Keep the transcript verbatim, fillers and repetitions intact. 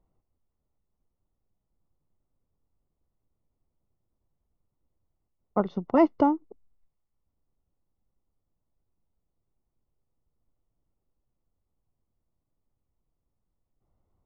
Por supuesto.